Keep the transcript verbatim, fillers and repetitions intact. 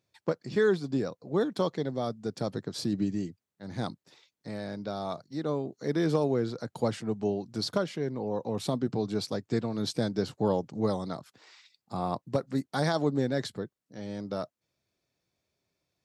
But here's the deal. We're talking about the topic of C B D and hemp. And, uh, you know, it is always a questionable discussion, or or some people just like they don't understand this world well enough. Uh, but we, I have with me an expert, and uh,